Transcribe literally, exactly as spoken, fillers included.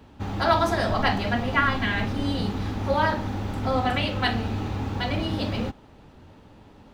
แล้วเราก็เสนอว่าแบบนี้มันไม่ได้นะพี่เพราะว่าเออมันไม่มันมันไม่มีเหตุไม่